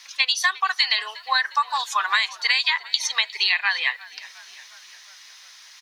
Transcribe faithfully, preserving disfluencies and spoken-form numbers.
Caracterizan por tener un cuerpo con forma de estrella y simetría radial.